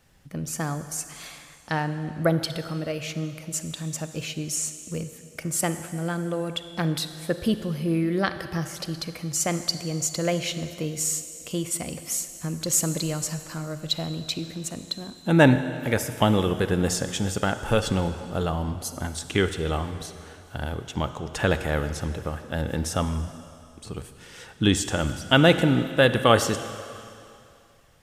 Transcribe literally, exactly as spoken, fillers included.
themselves. Um, rented accommodation can sometimes have issues with consent from the landlord, and for people who lack capacity to consent to the installation of these key safes, um, does somebody else have power of attorney to consent to that? And then I guess the final little bit in this section is about personal alarms and security alarms, uh, which you might call telecare in some device, uh, in some sort of loose terms. And they can, their devices